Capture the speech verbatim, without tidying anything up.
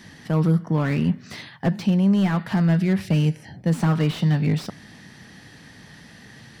filled with glory, obtaining the outcome of your faith, the salvation of your soul.